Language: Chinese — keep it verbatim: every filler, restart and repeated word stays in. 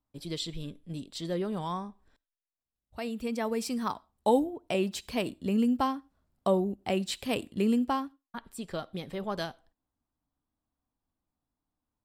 美剧的视频你值得拥有哦。欢迎添加微信号 O H K 零零八 O H K 零零八 即可免费获得。